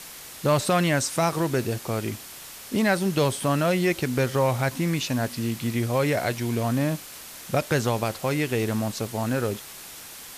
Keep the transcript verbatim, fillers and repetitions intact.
داستانی از فقر و بدهکاری. این از اون داستاناییه که به راحتی میشه نتیجه گیری های عجولانه و قضاوت های غیر منصفانه را